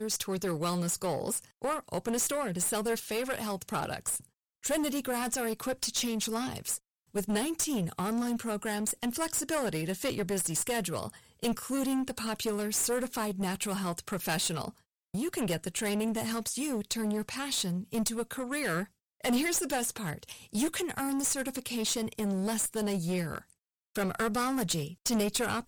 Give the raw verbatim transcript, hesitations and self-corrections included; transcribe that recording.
toward their wellness goals, or open a store to sell their favorite health products. Trinity grads are equipped to change lives. With nineteen online programs and flexibility to fit your busy schedule, including the popular Certified Natural Health Professional, you can get the training that helps you turn your passion into a career. And here's the best part. You can earn the certification in less than a year. From herbology to naturopathy,